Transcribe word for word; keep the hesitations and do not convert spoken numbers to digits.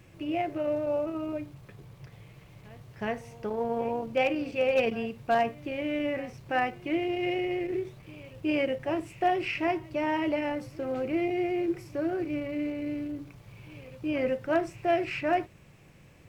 Pievoj, kas to darželį patirs, patirs, ir kas tą šakelę surinks, surinks, ir kas tą šakelę